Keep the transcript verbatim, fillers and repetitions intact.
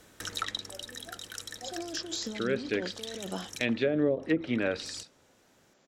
characteristics, and general ickiness